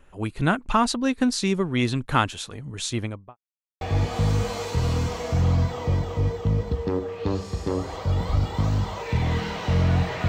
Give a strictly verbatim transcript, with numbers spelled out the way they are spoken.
We cannot possibly conceive a reason consciously receiving a body.